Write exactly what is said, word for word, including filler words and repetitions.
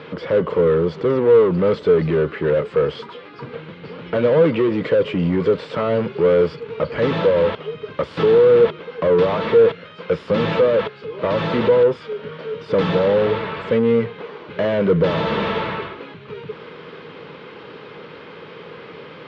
It's headquarters. This is where most of the gear appeared at first. And the only gear you could actually use at the time was a paintball, a sword, a rocket, a slingshot, bouncy balls, some ball thingy, and a bomb.